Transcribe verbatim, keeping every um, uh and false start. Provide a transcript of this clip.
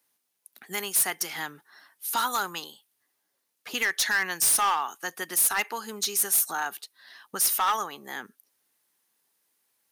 Then he said to him, "Follow me." Peter turned and saw that the disciple whom Jesus loved was following them.